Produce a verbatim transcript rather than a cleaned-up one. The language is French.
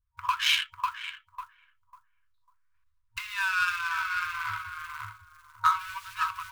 proche, proche, proche. Et euh, à un moment donné,